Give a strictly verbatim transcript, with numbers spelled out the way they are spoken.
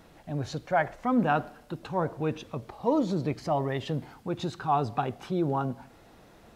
And we subtract from that the torque which opposes the acceleration, which is caused by T one